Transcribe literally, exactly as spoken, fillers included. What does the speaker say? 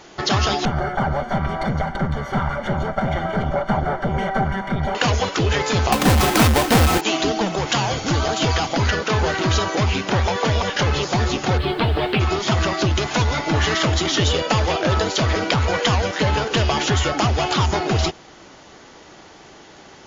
交上一把我在你陈家不知法，这些半生对我到我不灭不知必争，让我逐日进法，我看过破地图过过招，紫阳血战皇城，争我丢仙火雨破皇宫，手提黄旗破天动，我必如享受最巅峰，五十手起嗜血把我尔等小人赶过招，人扔这把嗜血把我踏破五行。